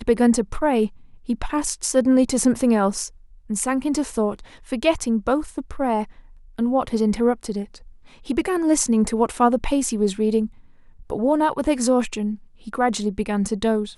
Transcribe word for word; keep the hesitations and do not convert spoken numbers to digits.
had begun to pray, he passed suddenly to something else, and sank into thought, forgetting both the prayer and what had interrupted it. He began listening to what Father Pacey was reading, but worn out with exhaustion, he gradually began to doze.